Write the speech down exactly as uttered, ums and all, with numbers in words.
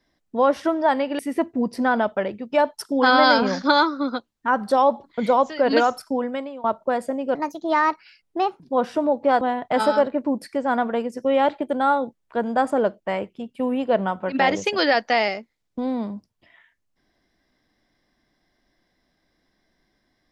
Washroom जाने के लिए किसी से पूछना ना पड़े, क्योंकि आप स्कूल में हाँ नहीं हो। हाँ हाँ। आप जॉब जॉब स- कर रहे हो, आप बस स्कूल में नहीं हो, आपको ऐसा नहीं करना चाहिए कि यार मैं वॉशरूम होके आता हूँ, ऐसा हाँ, करके पूछ के जाना पड़ेगा किसी को, यार कितना गंदा सा लगता है कि क्यों ही करना पड़ रहा है ये एम्बैरेसिंग सब। हो जाता है। हम्म।